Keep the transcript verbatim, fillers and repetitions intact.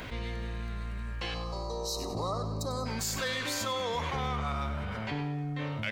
She worked and slaved so hard.